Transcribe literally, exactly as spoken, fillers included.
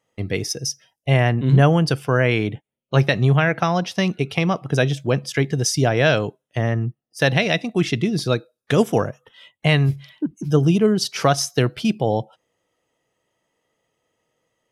basis. And mm-hmm. no one's afraid, like that new hire college thing, it came up because I just went straight to the C I O and said, hey, I think we should do this. Like, go for it. And the leaders trust their people.